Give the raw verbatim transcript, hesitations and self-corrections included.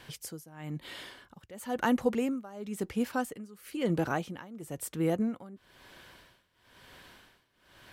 zu sein. Auch deshalb ein Problem, weil diese P F A S in so vielen Bereichen eingesetzt werden und